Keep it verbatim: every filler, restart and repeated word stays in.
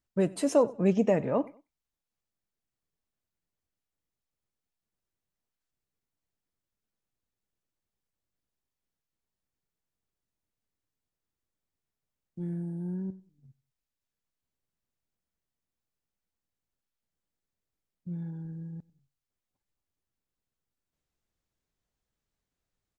왜 추석 왜 기다려? 음, 음,